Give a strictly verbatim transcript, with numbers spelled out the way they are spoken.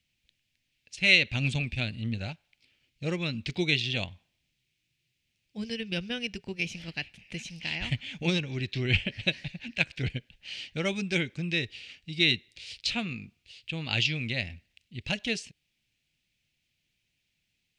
새 방송편입니다. 여러분 듣고 계시죠? 오늘은 몇 명이 듣고 계신 것 같으신가요? 오늘은 우리 둘, 딱 둘. 여러분들 근데 이게 참 좀 아쉬운 게 이 팟캐스트